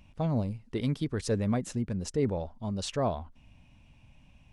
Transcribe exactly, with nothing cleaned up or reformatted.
Finally, the innkeeper said they might sleep in the stable, on the straw.